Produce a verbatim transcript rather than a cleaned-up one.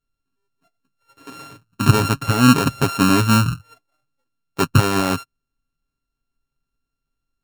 It was a kind of fascination that paralyzed